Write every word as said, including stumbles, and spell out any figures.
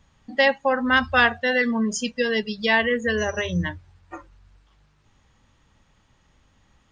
Forma parte del municipio de Villares de la Reina.